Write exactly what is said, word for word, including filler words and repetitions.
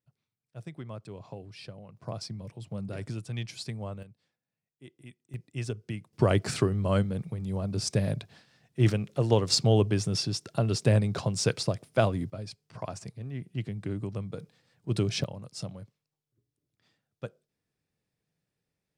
I think we might do a whole show on pricing models one day because it's an interesting one, and it, it, it is a big breakthrough moment when you understand even a lot of smaller businesses understanding concepts like value-based pricing. And you, you can Google them, but we'll do a show on it somewhere. But